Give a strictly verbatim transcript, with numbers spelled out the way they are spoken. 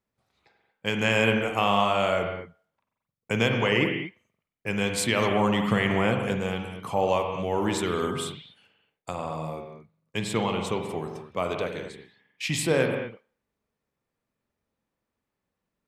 And then, uh, and then wait, and then see how the war in Ukraine went, and then call up more reserves, uh, and so on and so forth by the decades. She said,